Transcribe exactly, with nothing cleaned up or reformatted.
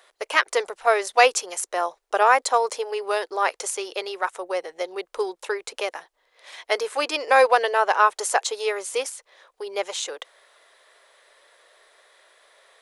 The captain proposed waiting a spell, but I told him we weren't like to see any rougher weather than we'd pulled through together. And if we didn't know one another after such a year as this, we never should.